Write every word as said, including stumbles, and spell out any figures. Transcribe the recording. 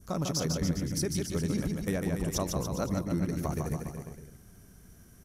Karmaşık sayısı büyüklüğü ise bir, öyle değil mi? Eğer yani kutsal sayılar büyüklüğünü ifade eder.